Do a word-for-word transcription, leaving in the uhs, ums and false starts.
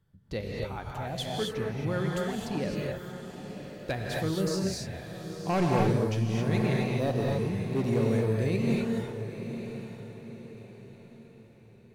Day podcast for January twentieth. Thanks for listening. Audio engineering and editing, video editing.